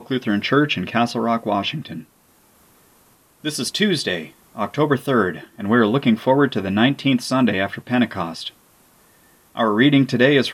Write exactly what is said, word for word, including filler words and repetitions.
Lutheran Church in Castle Rock, Washington. This is Tuesday, October third, and we are looking forward to the nineteenth Sunday after Pentecost. Our reading today is